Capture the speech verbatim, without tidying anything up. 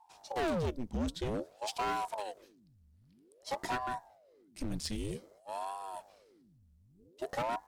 Så det giver den positive historie, fordi så kommer, kan man sige, så kommer